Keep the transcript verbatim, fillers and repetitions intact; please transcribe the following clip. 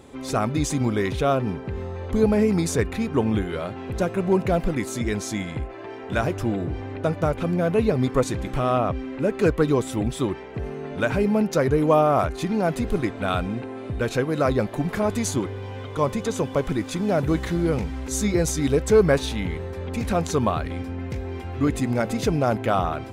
ทรี ดี Simulation เพื่อไม่ให้มีเศษครีบหลงเหลือจากกระบวนการผลิต ซี เอ็น ซี และให้ True ต่างๆทำงานได้อย่างมีประสิทธิภาพและเกิดประโยชน์สูงสุดและให้มั่นใจได้ว่าชิ้นงานที่ผลิตนั้นได้ใช้เวลาอย่างคุ้มค่าที่สุดก่อนที่จะส่งไปผลิตชิ้นงานด้วยเครื่อง ซี เอ็น ซี Letter Machine ที่ทันสมัยด้วยทีมงานที่ชำนาญการ